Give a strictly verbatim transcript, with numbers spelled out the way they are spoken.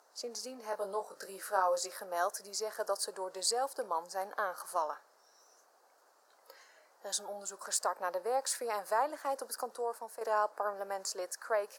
Sindsdien hebben nog drie vrouwen zich gemeld die zeggen dat ze door dezelfde man zijn aangevallen. Er is een onderzoek gestart naar de werksfeer en veiligheid op het kantoor van federaal parlementslid Craig